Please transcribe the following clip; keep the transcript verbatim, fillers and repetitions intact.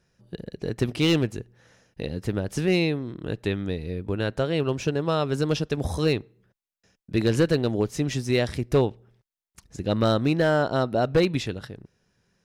אתם מכירים את זה. אתם מעצבים, אתם בוני אתרים, לא משנה מה, וזה מה שאתם מוכרים. בגלל זה אתם גם רוצים שזה יהיה הכי טוב. זה גם המין הבייבי שלכם.